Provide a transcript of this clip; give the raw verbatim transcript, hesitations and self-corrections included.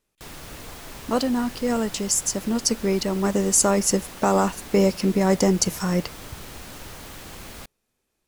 Modern archaeologists have not agreed on whether the site of Baalath Beer can be identified.